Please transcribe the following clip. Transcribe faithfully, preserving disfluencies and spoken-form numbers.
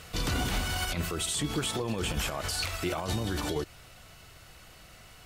And for super slow motion shots, the Osmo records